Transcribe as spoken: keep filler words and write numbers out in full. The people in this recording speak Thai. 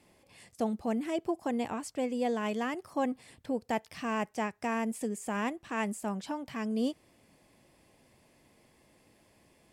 ส่งผลให้ผู้คนในออสเตรเลียหลายล้านคนถูกตัดขาดจากการสื่อสารผ่านสองช่องทางนี้